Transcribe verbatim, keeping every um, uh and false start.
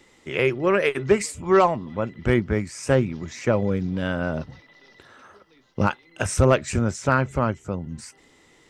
Yeah, well, it, this run when B B C was showing uh, like a selection of sci-fi films